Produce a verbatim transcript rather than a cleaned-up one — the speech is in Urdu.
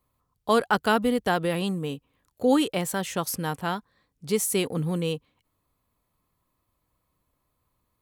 اور اکابر تابعین میں کوئی ایسا شخص نہ تھا جس سے انہوں نے